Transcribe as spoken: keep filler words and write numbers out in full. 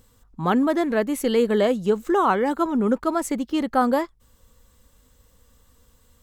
மன்மதன், ரதி சிலைகளை எவ்ளோ அழகா நுணுக்கமா செதுக்கியிருக்காங்க.